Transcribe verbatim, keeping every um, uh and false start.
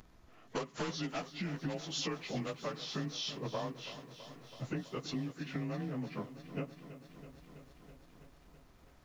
But Fuzzy F G, you can also search on that site since about, I think that's a new feature in Lenny, I'm not sure. Yeah.